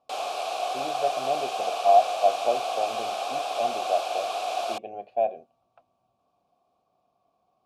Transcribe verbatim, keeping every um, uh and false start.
He was recommended for the part by close friend and EastEnders actor Stephen McFadden.